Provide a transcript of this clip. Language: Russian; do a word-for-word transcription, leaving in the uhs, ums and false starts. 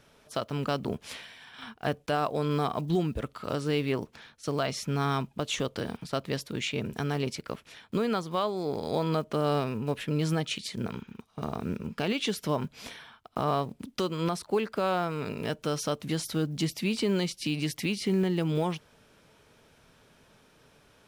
двадцатом году. Это он, Bloomberg, заявил, ссылаясь на подсчеты соответствующие аналитиков. Ну и назвал он это, в общем, незначительным количеством. То насколько это соответствует действительности и действительно ли может